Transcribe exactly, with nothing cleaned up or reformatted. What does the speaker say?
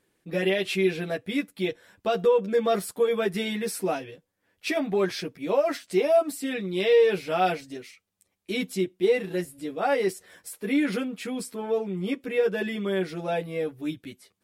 Горячие же напитки подобны морской воде или славе. Чем больше пьешь, тем сильнее жаждешь. И теперь, раздеваясь, Стрижен чувствовал непреодолимое желание выпить.